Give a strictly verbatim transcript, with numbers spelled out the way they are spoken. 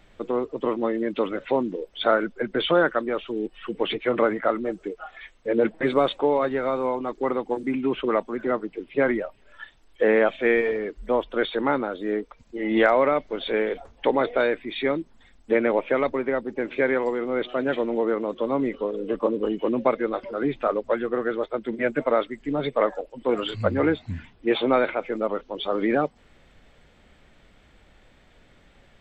otro, otros movimientos de fondo. O sea, el, el P S O E ha cambiado su, su posición radicalmente. En el País Vasco ha llegado a un acuerdo con Bildu sobre la política penitenciaria eh, hace dos, tres semanas y, y ahora pues eh, toma esta decisión de negociar la política penitenciaria del Gobierno de España con un gobierno autonómico de, con, y con un partido nacionalista, lo cual yo creo que es bastante humillante para las víctimas y para el conjunto de los españoles y es una dejación de responsabilidad.